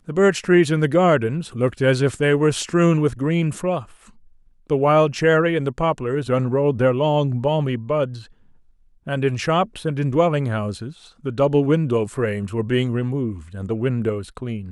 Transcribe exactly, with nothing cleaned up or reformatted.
The birch trees in the gardens looked as if they were strewn with green fluff. The wild cherry and the poplars unrolled their long, balmy buds, and in shops and in dwelling-houses the double window frames were being removed and the windows cleaned.